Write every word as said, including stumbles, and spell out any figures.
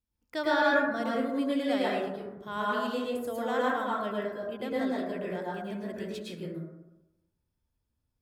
മിക്കവാറും മരുഭൂമികളിലായിരിക്കും ഭാവിയിലെ സോളാർ ഫാമുകൾക്ക് ഇടം നൽകപ്പെടുക എന്ന് പ്രതീക്ഷിക്കുന്നു.